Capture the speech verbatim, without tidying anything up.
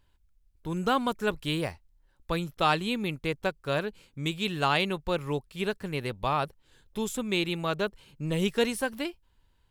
तुं'दा मतलब केह् ऐ? पंजताली मिंटें तक्कर मिगी लाइन उप्पर रोकी रक्खने दे बाद तुस मेरी मदद नेईं करी सकदे?